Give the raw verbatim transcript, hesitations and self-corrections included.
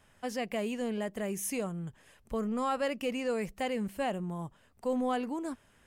haya caído en la traición por no haber querido estar enfermo, como algunos